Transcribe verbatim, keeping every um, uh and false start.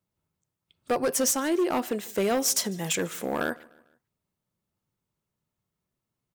But what society often fails to measure for